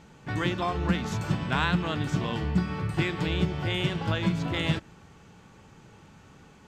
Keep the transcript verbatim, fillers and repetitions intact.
Great long race, now I'm running slow. Can't win, can't place, can't